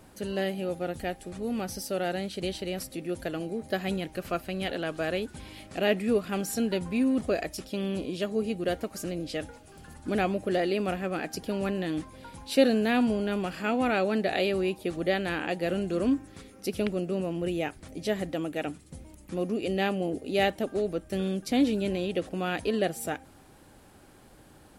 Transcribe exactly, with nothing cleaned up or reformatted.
Tullahi wa barakatuhu masu sauraron shirye-shiryen studio Kalangu ta hanyar kafafen yada labarai radio hamsin da biyu a cikin jihohi guda takwas na Nijar. Muna muku lale marhaban a cikin wannan shirin namu na muhawara wanda a yau yake gudana a garin Durum cikin gundumar Murya jihar da Magaram. Maudu'in namu ya taɓo batun canjin yanayi da kuma illarsa